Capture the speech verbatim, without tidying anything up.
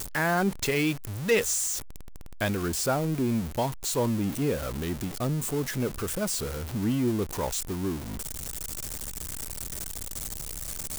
And take this!" And a resounding box on the ear made the unfortunate professor reel across the room.